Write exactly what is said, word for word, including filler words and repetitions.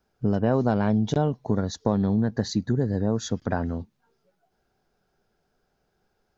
La veu de l'àngel correspon a una tessitura de veu soprano.